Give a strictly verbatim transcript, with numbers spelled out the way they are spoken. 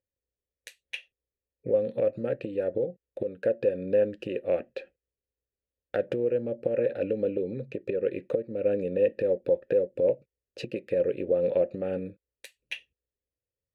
Wang ot ma kiyabo kun katen nen ki ot. Ature ma pote alum alum kipito i koc ma rangine te opok te opok ci kiketo i wang ot man.